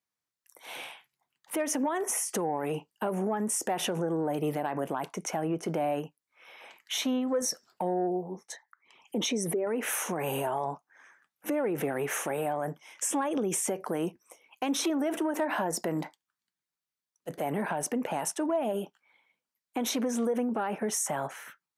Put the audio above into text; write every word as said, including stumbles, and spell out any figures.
There's one story of one special little lady that I would like to tell you today. She was old, and she's very frail, very, very frail and slightly sickly, and she lived with her husband. But then her husband passed away, and she was living by herself.